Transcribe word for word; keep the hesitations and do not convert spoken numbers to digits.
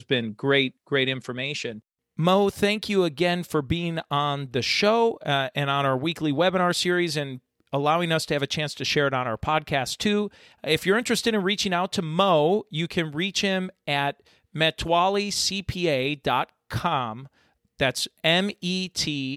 been great, great information. Mo, thank you again for being on the show uh, and on our weekly webinar series and allowing us to have a chance to share it on our podcast too. If you're interested in reaching out to Mo, you can reach him at metwally c p a dot com. That's M E T